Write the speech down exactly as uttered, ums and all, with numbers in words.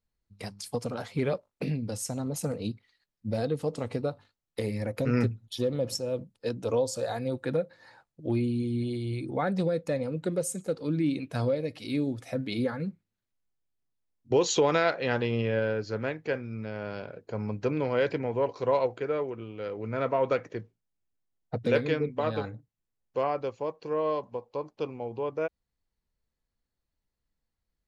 كانت الفترة الأخيرة. بس أنا مثلا إيه، بقالي فترة كده إيه ركنت امم. الجيم بسبب الدراسة يعني وكده. و... وعندي هوايات تانية ممكن، بس أنت تقول لي أنت هواياتك إيه وبتحب إيه يعني؟ بص، وانا يعني آه، زمان كان آه، كان من ضمن هواياتي موضوع القراءه وكده وال- وان انا بقعد اكتب. حتى جميل لكن جدا بعد يعني. بعد فتره بطلت الموضوع ده.